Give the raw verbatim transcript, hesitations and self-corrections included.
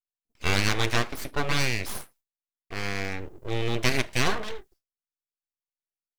Aí a mandioca ficou mais. É, não, não derreteu, né?